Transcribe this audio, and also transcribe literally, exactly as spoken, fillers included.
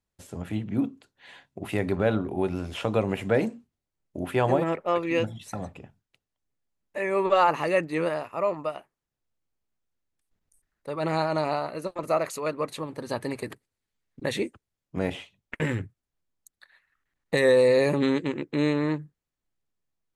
بس مفيش بيوت، وفيها جبال والشجر مش باين، وفيها يا ميه، نهار اكيد ابيض. مفيش سمك يعني. ايوه بقى على الحاجات دي بقى حرام بقى. طيب انا انا اذا ما لك سؤال برضه شبه ما انت رزعتني كده. ماشي. ماشي. أم-